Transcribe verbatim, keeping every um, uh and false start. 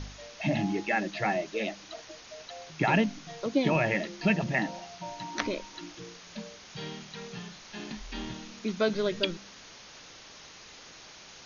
And you gotta try again. Got it? Okay. Go ahead. Click a pen. Okay. These bugs are like those.